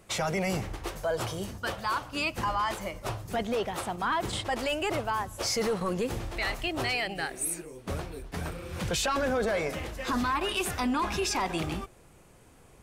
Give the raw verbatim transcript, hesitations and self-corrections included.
शादी नहीं है, बल्कि बदलाव की एक आवाज है। बदलेगा समाज, बदलेंगे रिवाज, शुरू होंगे प्यार के नए अंदाज। तो शामिल हो जाइए हमारी इस अनोखी शादी में।